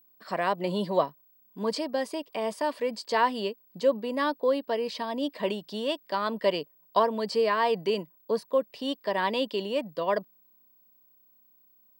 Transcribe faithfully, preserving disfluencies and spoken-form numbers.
खराब नहीं हुआ। मुझे बस एक ऐसा फ्रिज चाहिए जो बिना कोई परेशानी खड़ी किए काम करे और मुझे आए दिन उसको ठीक कराने के लिए दौड़